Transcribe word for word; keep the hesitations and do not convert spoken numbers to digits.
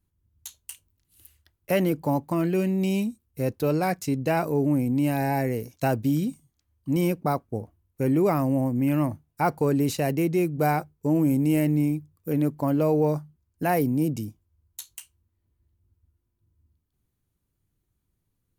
ẹnì kọ̀ọ̀kan ló ní ẹ̀tọ́ láti dá ohun ìní ara rẹ̀ tàbí ní papọ̀ pẹ̀lú àwọn mìíràn. A kò lè ṣàdédé gba ohun ìní ẹni ẹnìkan lọ́wọ́ láì nídìí.